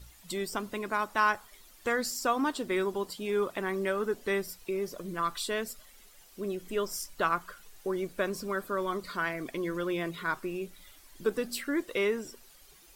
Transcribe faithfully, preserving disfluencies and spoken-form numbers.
do something about that. There's so much available to you, and I know that this is obnoxious when you feel stuck or you've been somewhere for a long time and you're really unhappy. But the truth is,